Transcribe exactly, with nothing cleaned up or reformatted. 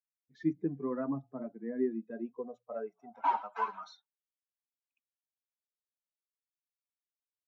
Existen programas para crear y editar iconos para distintas plataformas.